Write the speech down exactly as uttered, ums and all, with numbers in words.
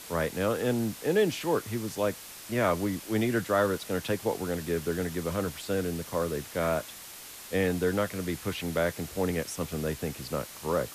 right now. And, and in short, he was like, yeah, we, we need a driver that's going to take what we're going to give. They're going to give one hundred percent in the car they've got, and they're not going to be pushing back and pointing at something they think is not correct.